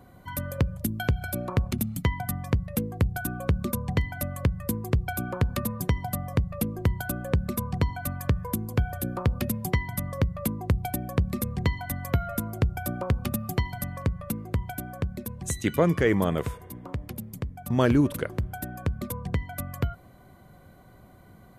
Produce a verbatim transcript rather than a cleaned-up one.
Степан Кайманов. Малютка.